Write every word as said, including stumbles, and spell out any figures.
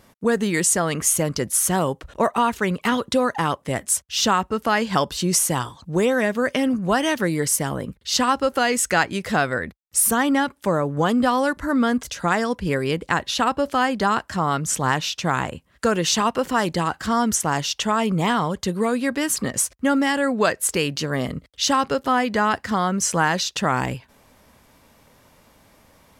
Whether you're selling scented soap or offering outdoor outfits, Shopify helps you sell. Wherever and whatever you're selling, Shopify's got you covered. Sign up for a one dollar per month trial period at shopify.com slash try. Go to shopify.com slash try now to grow your business, no matter what stage you're in. Shopify.com slash try.